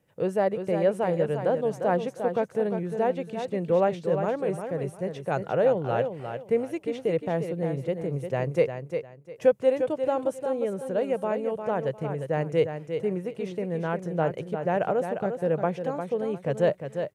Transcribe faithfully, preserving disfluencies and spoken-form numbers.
Özellikle yaz aylarında nostaljik sokakların yüzlerce kişinin dolaştığı Marmaris Kalesi'ne çıkan arayollar, temizlik işleri personelince temizlendi. Çöplerin toplanmasının yanı sıra yabani otlar da temizlendi. Temizlik işleminin ardından ekipler ara sokakları baştan sona yıkadı.